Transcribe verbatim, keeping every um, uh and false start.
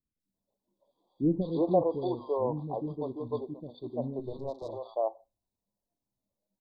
Y ese repuso, al mismo tiempo que sus hijas se tenían de roja,